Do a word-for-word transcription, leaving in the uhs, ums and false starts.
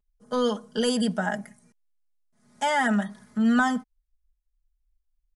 L, ladybug. M, monkey.